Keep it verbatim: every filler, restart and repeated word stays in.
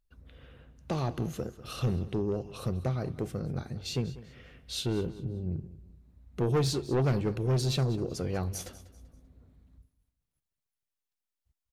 大部分很多很大一部分的男性是嗯不会是我感觉不会是像我这个样子的。